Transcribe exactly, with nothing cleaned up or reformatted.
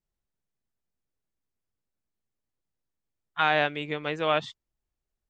Ai, amiga, mas eu acho.